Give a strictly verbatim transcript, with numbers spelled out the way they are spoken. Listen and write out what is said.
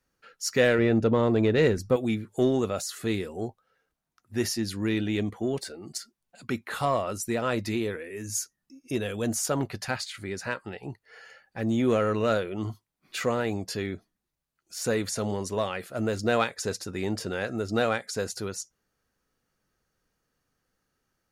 scary and demanding it is. But we, all of us feel this is really important because the idea is, you know, when some catastrophe is happening and you are alone trying to save someone's life and there's no access to the internet and there's no access to a